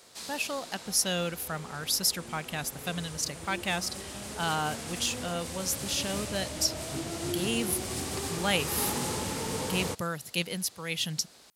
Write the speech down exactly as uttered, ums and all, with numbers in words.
Special episode from our sister podcast, the Feminine Mistake Podcast, uh, which uh, was the show that gave life, gave birth, gave inspiration to